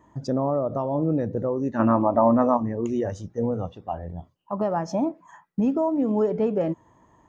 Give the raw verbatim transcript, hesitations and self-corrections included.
ကျွန်တော်ကတော့တာပေါင်းမြို့နယ်တတော်ဦးစီးဌာနမှာတာဝန်ထမ်းဆောင်နေဦးစီးရရှိတင်ဝဲစွာဖြစ်ပါတယ်ဗျဟုတ်ကဲ့ပါရှင်မိကုံးမြူငွေအတိတ်ပဲ